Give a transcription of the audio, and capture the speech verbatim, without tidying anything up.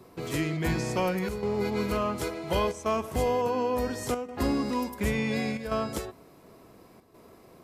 De imensa e una, vossa força tudo cria.